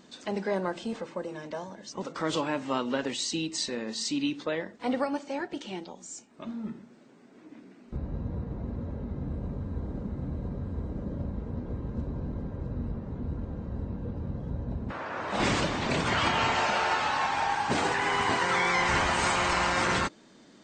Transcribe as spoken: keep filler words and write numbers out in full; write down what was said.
And the Grand Marquis for forty-nine dollars. Oh, the cars will have uh, leather seats, a C D player. And aromatherapy candles. Oh. Mm.